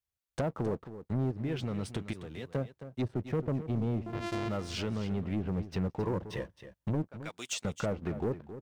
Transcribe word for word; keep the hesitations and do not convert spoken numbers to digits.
Так вот, неизбежно наступило лето, и с учетом имеющейся у нас с женой недвижимости на курорте, мы, как обычно, каждый год